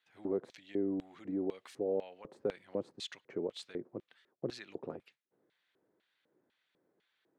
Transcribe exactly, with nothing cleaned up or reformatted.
Who works for you? Who do you work for? What's the what's the structure? What's the what what does it look like?